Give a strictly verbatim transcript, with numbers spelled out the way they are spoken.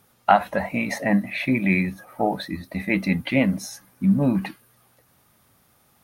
After his and Shelley's forces defeated Jin's, he moved.